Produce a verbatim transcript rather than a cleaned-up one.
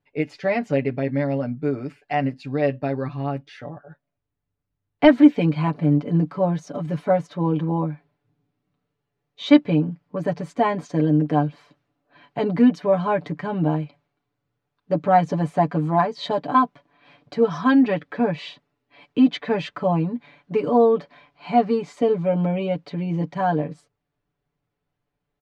It's translated by Marilyn Booth, and it's read by Rahad Shor. Everything happened in the course of the First World War. Shipping was at a standstill in the Gulf, and goods were hard to come by. The price of a sack of rice shot up to a hundred kirsch. Each kirsch coin, the old, heavy silver Maria Theresa thalers.